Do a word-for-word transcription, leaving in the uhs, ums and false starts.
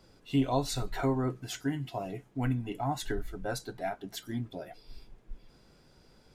He also co-wrote the screenplay, winning the Oscar for Best Adapted Screenplay.